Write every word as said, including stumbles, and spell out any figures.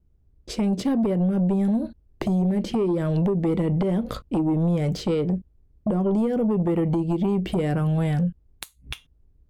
Ceng cabit ma bino, pii ma tye i yamo bedo adek i wi mia acel dok lyero bedo digiri pyera angwen.